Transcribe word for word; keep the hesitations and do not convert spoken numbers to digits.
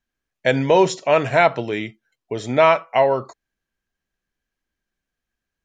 and most unhappily was not our